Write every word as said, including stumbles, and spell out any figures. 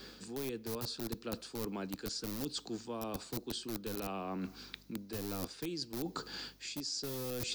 nevoie de o astfel de platformă, adică să muți cumva focusul de la, de la Facebook și să, și